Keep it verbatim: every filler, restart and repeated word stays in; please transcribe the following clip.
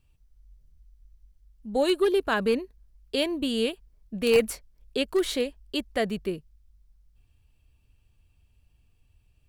বইগুলি পাবেন NBA, there's, একুশে ইত্যাদিতে